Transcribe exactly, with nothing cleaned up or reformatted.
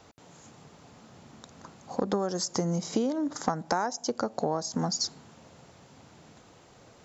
художественный фильм фантастика космос